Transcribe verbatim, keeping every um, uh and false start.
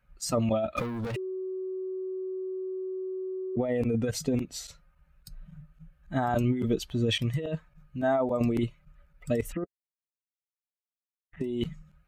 somewhere over way in the distance and move its position here. Now when we play through, the